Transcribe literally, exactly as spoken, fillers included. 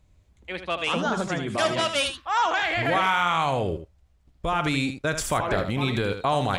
It was Bobby. I'm not hunting you, Bobby. Go, Bobby! Oh, hey, hey, hey! Wow! Bobby, that's fucked up. You need to... Oh my